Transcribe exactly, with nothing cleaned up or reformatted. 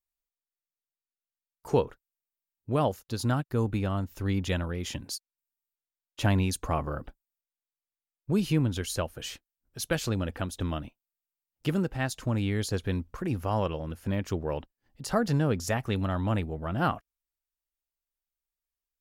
Quote, "Wealth does not go beyond three generations." Chinese proverb. We humans are selfish, especially when it comes to money. Given the past twenty years has been pretty volatile in the financial world, it's hard to know exactly when our money will run out.